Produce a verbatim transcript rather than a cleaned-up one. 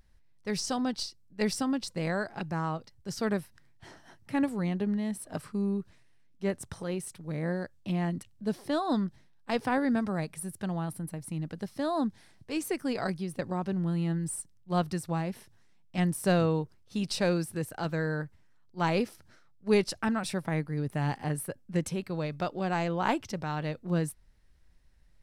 there's so much, there's so much there about the sort of kind of randomness of who gets placed where. And the film, if I remember right, because it's been a while since I've seen it, but the film basically argues that Robin Williams loved his wife. And so he chose this other life, which I'm not sure if I agree with that as the takeaway. But what I liked about it was